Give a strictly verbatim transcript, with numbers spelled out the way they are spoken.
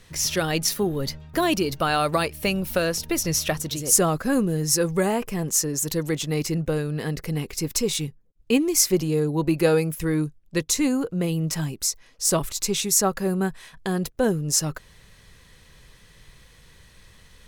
strides forward, guided by our Right Thing First business strategy. Sarcomas are rare cancers that originate in bone and connective tissue. In this video, we'll be going through the two main types, soft tissue sarcoma and bone sarcoma.